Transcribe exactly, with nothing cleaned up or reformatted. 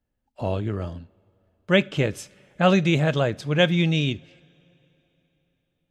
All your own. Brake kits, L E D headlights, whatever you need.